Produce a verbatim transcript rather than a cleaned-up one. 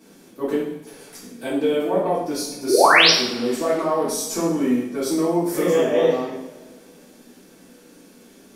Okay. And uh, what about this the sound interface? Right now it's totally, there's no filter. Yeah, yeah, yeah.